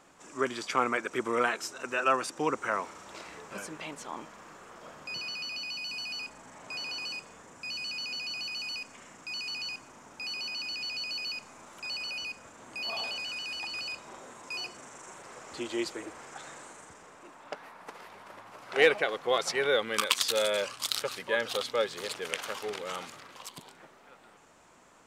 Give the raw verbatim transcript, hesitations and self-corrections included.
really just trying to make the people relax that are a sport apparel. Put some pants on. T G speaking. We had a couple of quiets together. I mean, it's uh, fifty games, so I suppose you have to have a couple. Um,